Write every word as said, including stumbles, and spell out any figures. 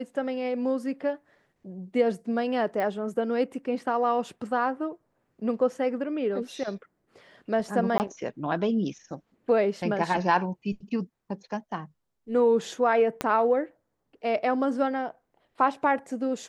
Isso também é música desde de manhã até às onze da noite e quem está lá hospedado não consegue dormir, ouve Pois. sempre. Mas Ah, não também, pode ser, não é bem isso. pois, Tem que mas arranjar um sítio para descansar. no Ushuaia Tower é, é uma zona, faz parte do